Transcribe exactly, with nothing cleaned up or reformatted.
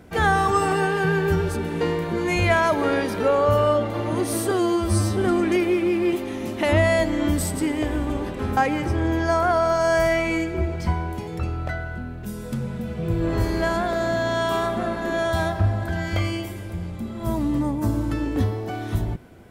Hours, the hours go so slowly, and still I is light. Light, oh moon,